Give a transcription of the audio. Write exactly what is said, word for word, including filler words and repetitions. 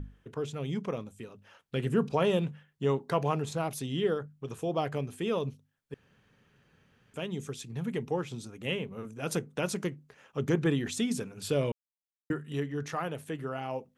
the personnel you put on the field. Like if you're playing, you know, a couple hundred snaps a year with a fullback on the field, they defend you for significant portions of the game. That's a that's a good a good bit of your season, and so you're you're trying to figure out